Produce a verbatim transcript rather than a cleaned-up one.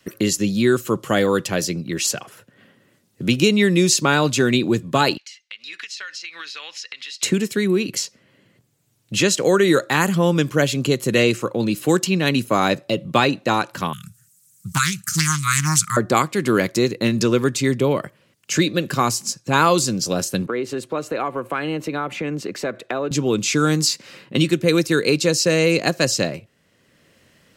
is the year for prioritizing yourself. Begin your new smile journey with Byte, and you could start seeing results in just two to three weeks. Just order your at-home impression kit today for only fourteen ninety-five at byte dot com. Byte clear aligners are doctor-directed and delivered to your door. Treatment costs thousands less than braces, plus they offer financing options, accept eligible insurance, and you could pay with your H S A, F S A.